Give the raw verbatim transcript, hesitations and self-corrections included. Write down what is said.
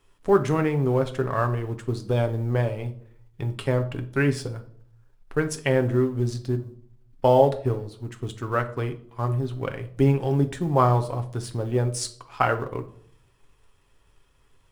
Before joining the Western Army, which was then in May, encamped at Drissa, Prince Andrew visited Bald Hills, which was directly on his way, being only two miles off the Smolensk high road.